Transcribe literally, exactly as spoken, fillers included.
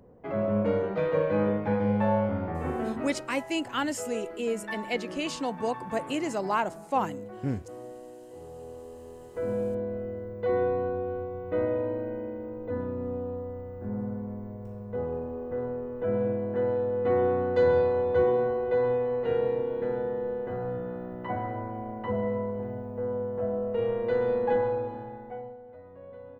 Which I think, honestly, is an educational book, but it is a lot of fun. Hmm.